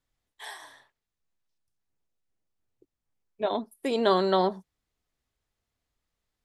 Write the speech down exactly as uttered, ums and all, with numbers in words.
No, sí, no, no.